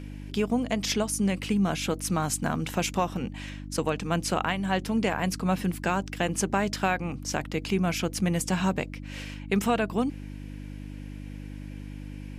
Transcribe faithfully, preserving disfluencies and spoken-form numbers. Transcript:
Die Regierung entschlossene Klimaschutzmaßnahmen versprochen. So wollte man zur Einhaltung der eins Komma fünf Grad Grenze beitragen, sagte Klimaschutzminister Habeck. Im Vordergrund